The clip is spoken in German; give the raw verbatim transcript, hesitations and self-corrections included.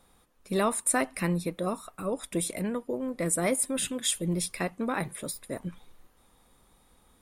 Die Laufzeit kann jedoch auch durch Änderungen der seismischen Geschwindigkeiten beeinflusst werden.